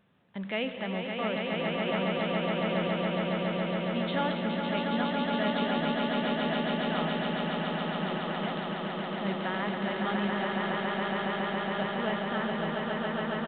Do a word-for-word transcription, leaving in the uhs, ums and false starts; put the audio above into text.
and gave them authority. He charged them to take nothing for their journey, no bag, no money, but to wear sandals.